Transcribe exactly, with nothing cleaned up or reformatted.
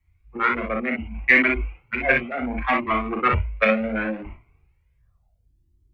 وعندنا برنامج كامل من اجل ان نحافظ على الرزق